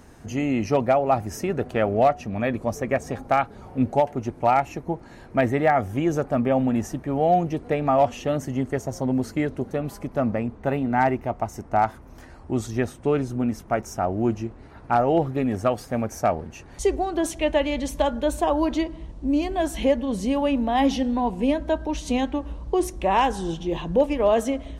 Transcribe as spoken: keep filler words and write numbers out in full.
de jogar o larvicida, que é o ótimo, né? Ele consegue acertar um copo de plástico, mas ele avisa também ao município onde tem maior chance de infestação do mosquito. Temos que também treinar e capacitar os gestores municipais de saúde a organizar o sistema de saúde. Segundo a Secretaria de Estado da Saúde, Minas reduziu em mais de noventa por cento os casos de arbovirose